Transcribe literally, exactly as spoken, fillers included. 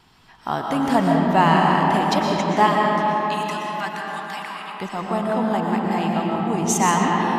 uh, tinh thần và thể chất của chúng ta. Ý thức và từng bước thay đổi những cái thói quen không lành mạnh này vào mỗi buổi sáng